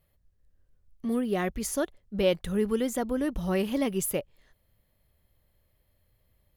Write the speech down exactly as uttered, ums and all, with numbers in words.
মোৰ ইয়াৰ পিছত বেট ধৰিবলৈ যাবলৈ ভয়হে লাগিছে।